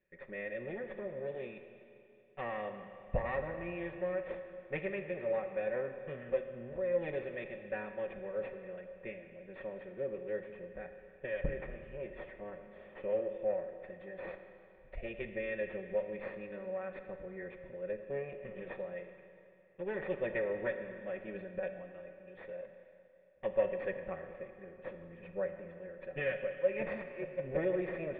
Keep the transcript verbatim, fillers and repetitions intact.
man, and lyrics don't really um, bother me as much. They can make things a lot better, mm-hmm. but rarely does it make it that much worse when you're like, damn, like this song's so good, but the lyrics are so bad. Yeah. But it's like he is trying so hard to just take advantage of what we've seen in the last couple of years politically, and just like, the lyrics look like they were written like he was in bed one night and just said, I'm fucking sick and tired of fake news, so let me just write these lyrics out. Yeah. Quick. Like, it, it really seems